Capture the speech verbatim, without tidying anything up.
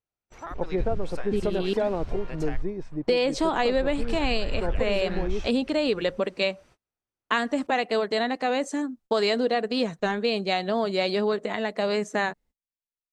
De hecho, hay bebés que este, es increíble porque antes para que voltearan la cabeza podían durar días también, ya no, ya ellos voltean la cabeza